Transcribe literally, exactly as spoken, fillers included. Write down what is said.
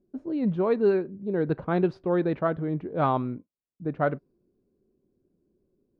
Definitely enjoy the, you know, the kind of story they tried to int um, they tried to